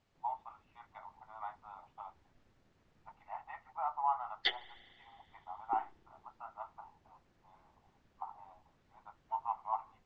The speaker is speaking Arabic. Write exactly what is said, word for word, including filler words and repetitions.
اوصل للشركه او الحاجه اللي انا عايز اشتغل فيها. لكن اهدافي بقى طبعا انا في اهداف كتير ممكن اعملها. عايز مثلا افتح آه، مع- آه، اسمه إيه ده؟ مطعم لوحدي،